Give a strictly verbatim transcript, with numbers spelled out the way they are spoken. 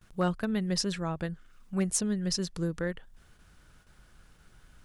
Welcome and Missus Robin, Winsome and Missus Bluebird.